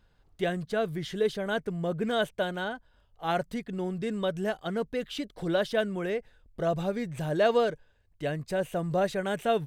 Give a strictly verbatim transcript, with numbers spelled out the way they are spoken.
त्यांच्या विश्लेषणात मग्न असताना, आर्थिक नोंदींमधल्या अनपेक्षित खुलाश्यांमुळे प्रभावित झाल्यावर त्यांच्या संभाषणाचा